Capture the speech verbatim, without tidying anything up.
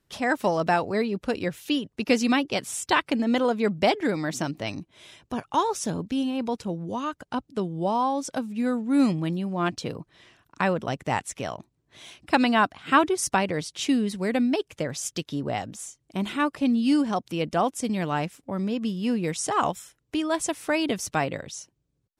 careful about where you put your feet because you might get stuck in the middle of your bedroom or something. But also being able to walk up the walls of your room when you want to. I would like that skill. Coming up, how do spiders choose where to make their sticky webs? And how can you help the adults in your life, or maybe you yourself, be less afraid of spiders?